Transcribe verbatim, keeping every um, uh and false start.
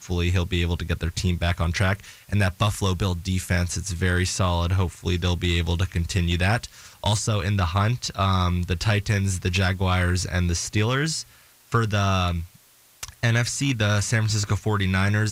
hopefully he'll be able to get their team back on track. And that Buffalo Bill defense, it's very solid. Hopefully they'll be able to continue that. Also in the hunt, um, the Titans, the Jaguars, and the Steelers. For the N F C, the San Francisco forty-niners